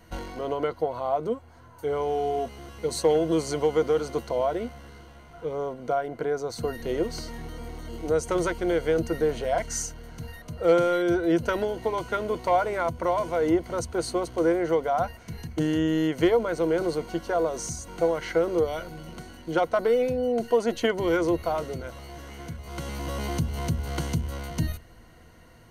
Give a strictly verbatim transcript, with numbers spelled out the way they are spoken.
Meu nome é Conrado, eu, eu sou um dos desenvolvedores do Thorin, uh, da empresa Sorteios. Nós estamos aqui no evento D G X uh, e estamos colocando o Thorin à prova aí para as pessoas poderem jogar e ver mais ou menos o que, que elas estão achando. Já está bem positivo o resultado, né?